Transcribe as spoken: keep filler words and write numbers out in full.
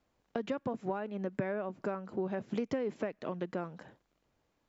A drop of wine in a barrel of gunk will have little effect on the gunk.